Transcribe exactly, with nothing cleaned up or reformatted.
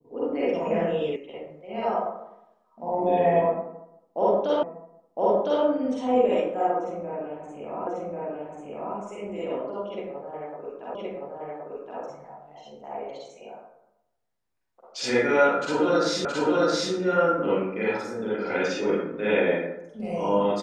꼰대 경향이 있는데요. 어, 네. 어떤 어떤 차이가 있다고 생각을 하세요? 생각을 하세요? 학생들이 어떻게 변화를 하고 있다고, 어떻게 변화를 하고 있다고 생각하시는지 알려주세요. 제가 저보다 십 년 넘게 학생들을 가르치고 있는데, 네. 어,